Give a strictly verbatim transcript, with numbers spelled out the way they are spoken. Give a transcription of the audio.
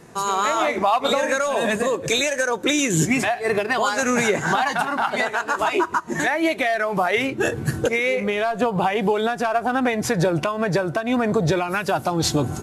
एक बात करो, क्लियर करो प्लीज, क्लियर कर दे, बहुत जरूरी है हमारा जुर्म क्लियर कर दे भाई। मैं ये कह रहा हूँ भाई कि मेरा जो भाई बोलना चाह रहा था ना, मैं इनसे जलता हूँ, मैं जलता नहीं हूँ, मैं इनको जलाना चाहता हूँ इस वक्त।